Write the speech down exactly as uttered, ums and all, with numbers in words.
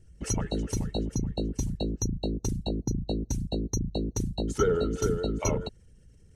Stairs up.